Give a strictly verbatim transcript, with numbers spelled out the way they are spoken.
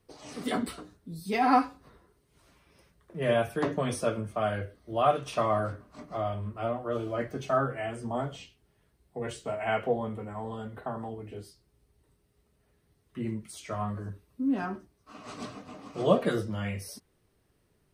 Yep. Yeah. Yeah, three point seven five. A lot of char. Um, I don't really like the char as much. I wish the apple and vanilla and caramel would just be stronger. Yeah. The look is nice.